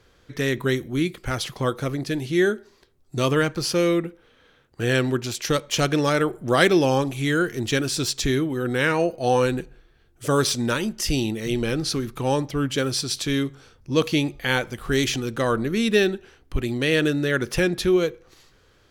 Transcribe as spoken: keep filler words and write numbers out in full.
Great day, a great week. Pastor Clark Covington here. Another episode. Man, we're just tr- chugging right along here in Genesis two. We're now on verse nineteen. Amen. So we've gone through Genesis two, looking at the creation of the Garden of Eden, putting man in there to tend to it.